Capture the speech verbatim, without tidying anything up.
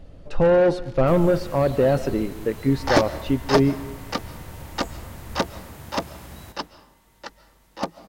Toll's boundless audacity that Gustav cheaply